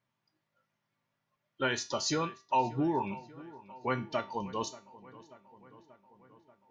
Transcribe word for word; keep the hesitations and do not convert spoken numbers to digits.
La estación Auburn cuenta con dos.